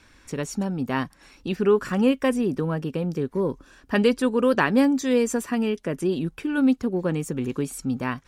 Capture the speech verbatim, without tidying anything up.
가 심합니다. 이후로 강일까지 이동하기가 힘들고 반대쪽으로 남양주에서 상일까지 육 킬로미터 구간에서 밀리고 있습니다.